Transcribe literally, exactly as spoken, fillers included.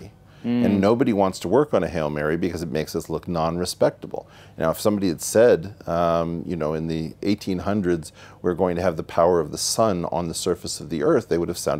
Mm. And nobody wants to work on a Hail Mary because it makes us look non-respectable. Now, if somebody had said, um, you know, in the eighteen hundreds, we're going to have the power of the sun on the surface of the earth, they would have sounded